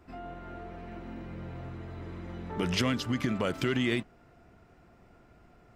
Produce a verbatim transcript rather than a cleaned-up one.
But joints weakened by thirty-eight.